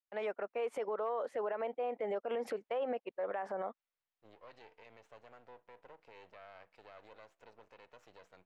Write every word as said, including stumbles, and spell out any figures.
Bueno, yo creo que seguro, seguramente entendió que lo insulté y me quitó el brazo, ¿no? Y oye, eh, me está llamando Petro que ya, que ya dio las tres volteretas y ya están